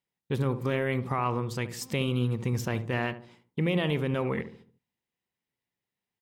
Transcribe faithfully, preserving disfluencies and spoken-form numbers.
There's no glaring problems like staining and things like that. You may not even know where